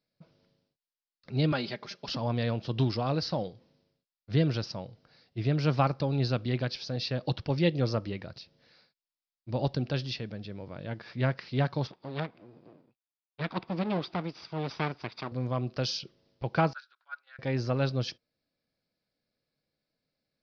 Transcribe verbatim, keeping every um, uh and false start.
Nie ma ich jakoś oszałamiająco dużo, ale są. Wiem, że są. I wiem, że warto o nie zabiegać, w sensie odpowiednio zabiegać. Bo o tym też dzisiaj będzie mowa. Jak, jak, jak, jak, jak odpowiednio ustawić swoje serce. Chciałbym wam też pokazać dokładnie, jaka jest zależność